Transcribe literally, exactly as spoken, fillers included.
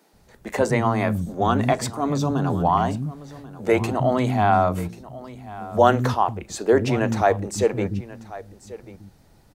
Because they only have one X chromosome and a Y, they can only have one copy. So their genotype, instead of being